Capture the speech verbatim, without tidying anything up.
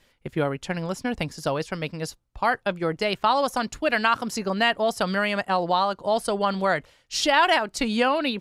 If you are a returning listener, thanks as always for making us part of your day. Follow us on Twitter, Nachum Segal Net, also Miriam L. Wallach, also one word. Shout out to Yoni